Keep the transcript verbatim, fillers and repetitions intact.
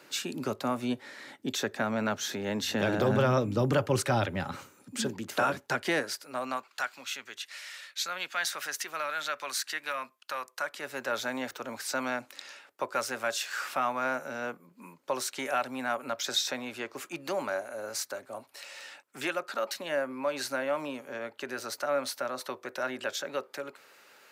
Ci gotowi i czekamy na przyjęcie. Jak dobra, dobra polska armia przed bitwą. Tak, tak jest. No, no, tak musi być. Szanowni Państwo, Festiwal Oręża Polskiego to takie wydarzenie, w którym chcemy pokazywać chwałę polskiej armii na, na przestrzeni wieków i dumę z tego. Wielokrotnie moi znajomi, kiedy zostałem starostą, pytali, dlaczego tylko